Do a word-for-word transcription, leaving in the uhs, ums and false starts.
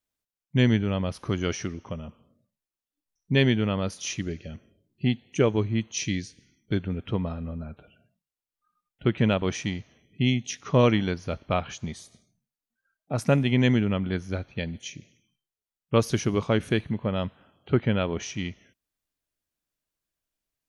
نمیدونم از کجا شروع کنم. نمیدونم از چی بگم. هیچ جا و هیچ چیز بدون تو معنا نداره. تو که نباشی هیچ کاری لذت بخش نیست. اصلا دیگه نمیدونم لذت یعنی چی. راستشو بخوای فکر میکنم تو که نباشی